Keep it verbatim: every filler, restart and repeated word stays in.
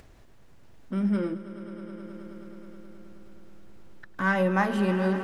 Uhum. Ah, eu imagino.